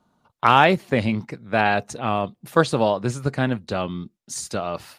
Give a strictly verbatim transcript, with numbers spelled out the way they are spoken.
I think that, um, first of all, this is the kind of dumb stuff